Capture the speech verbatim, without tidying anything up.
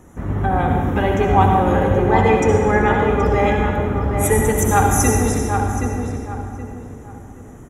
Um, but I did want the, the weather to warm up a little bit, since it's not super, super, super, super